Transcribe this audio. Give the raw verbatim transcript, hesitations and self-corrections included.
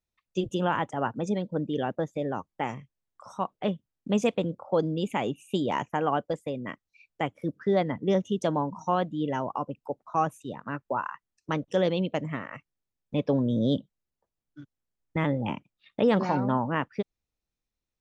จริงๆเราอาจจะแบบไม่ใช่เป็นคนดีร้อยเปอร์เซ็นต์หรอกแต่ข้อเอ้ยไม่ใช่เป็นคนนิสัยเสียซะร้อยเปอร์เซ็นต์อ่ะแต่คือเพื่อนอ่ะเลือกที่จะมองข้อดีเราเอาไปกลบข้อเสียมากกว่ามันก็เลยไม่มีปัญหาในตรงนี้นั่นแหละและอย่างของแล้วน้องอ่ะเพื่อน